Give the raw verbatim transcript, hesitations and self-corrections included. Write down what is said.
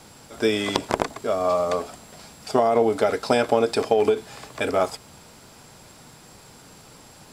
The uh, throttle, we've got a clamp on it to hold it at about